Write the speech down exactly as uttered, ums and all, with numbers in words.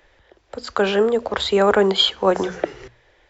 подскажи мне курс евро на сегодня